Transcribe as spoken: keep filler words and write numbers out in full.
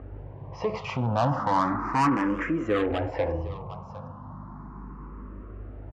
six three nine four, four nine three zero one seven.